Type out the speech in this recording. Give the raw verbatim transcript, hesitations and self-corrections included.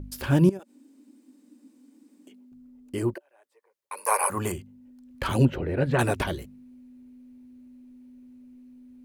स्थानीय एउटा राज्यका कामदारहरूले ठाउँ छोडेर जान थाले।